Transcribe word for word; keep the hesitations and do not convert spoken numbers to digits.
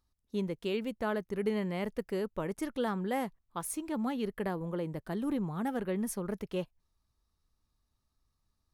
இந்த கேள்வித்தாள திருடின நேரத்துக்கு படிச்சிருக்கலாம்ல, அசிங்கமா இருக்குடா உங்கள இந்த கல்லூரி மாணவர்கள்னு சொல்றதுக்கே.